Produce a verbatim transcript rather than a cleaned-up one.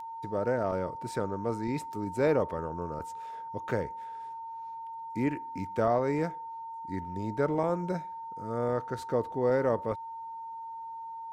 reāli jau, tas jau nemaz īsti līdz Eiropai nav nonācis. Ok, ir Itālija, ir Nīderlande, kas kaut ko Eiropā